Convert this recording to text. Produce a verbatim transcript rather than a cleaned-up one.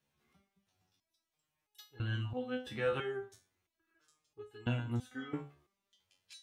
and then hold it together with the nut and the screw.